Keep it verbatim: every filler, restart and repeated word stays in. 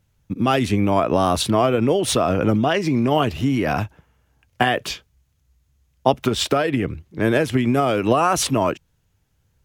Amazing night last night, and also an amazing night here at Optus Stadium. And as we know, last night